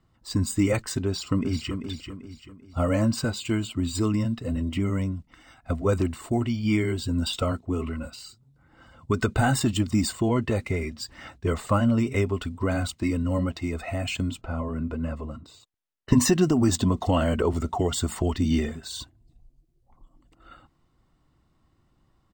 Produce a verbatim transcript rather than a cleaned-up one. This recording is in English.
since the exodus from Egypt. Our ancestors, resilient and enduring, have weathered forty years in the stark wilderness. With the passage of these four decades, they are finally able to grasp the enormity of Hashem's power and benevolence. Consider the wisdom acquired over the course of forty years.